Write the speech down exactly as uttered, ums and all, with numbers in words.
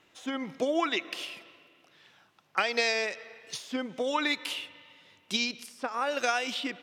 Symbolik. Eine Symbolik, die zahlreiche